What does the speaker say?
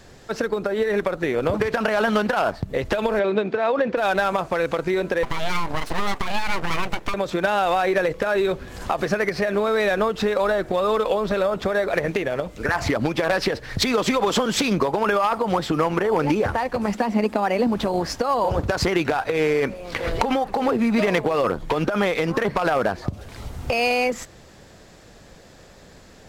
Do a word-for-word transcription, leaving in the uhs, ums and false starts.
Va a ser con Talleres el partido, ¿no? ¿Ustedes están regalando entradas? Estamos regalando entradas, una entrada nada más para el partido entre... Está emocionada, va a ir al estadio, a pesar de que sea nueve de la noche, hora de Ecuador, once de la noche, hora de Argentina, ¿no? Gracias, muchas gracias. Sigo, sigo, porque son cinco. ¿Cómo le va? ¿Cómo es su nombre? Buen día. ¿Qué tal? ¿Cómo estás, Erika Vareles? Mucho gusto. ¿Cómo estás, Erika? Eh, ¿cómo, ¿Cómo es vivir en Ecuador? Contame en tres palabras. Es...